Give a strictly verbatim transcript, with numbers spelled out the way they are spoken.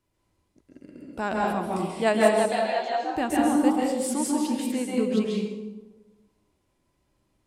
Par, enfin, il y a, y a, y a personnes en fait qui, sans se fixer d'objectifs,